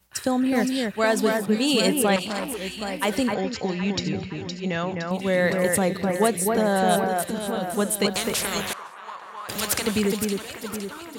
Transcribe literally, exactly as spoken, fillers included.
film here. here. Whereas with Whereas me, it's like, it's like I think I old school YouTube, YouTube, you know, you know where it's like, what's the, what's the, what's the, what's the, what's going to be the,